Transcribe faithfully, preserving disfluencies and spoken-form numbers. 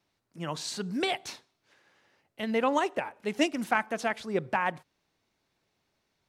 you know, submit. And they don't like that. They think, in fact, that's actually a bad thing.